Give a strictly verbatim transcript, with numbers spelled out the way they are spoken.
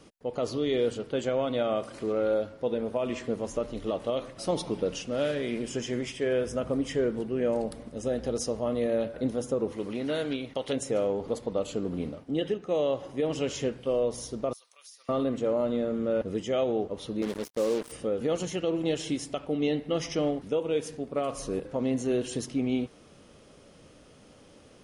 Pokazuje, że te działania, które podejmowaliśmy w ostatnich latach, są skuteczne i rzeczywiście znakomicie budują zainteresowanie inwestorów Lublinem i potencjał gospodarczy Lublina. Nie tylko wiąże się to z bardzo profesjonalnym działaniem Wydziału Obsługi Inwestorów, wiąże się to również i z taką umiejętnością dobrej współpracy pomiędzy wszystkimi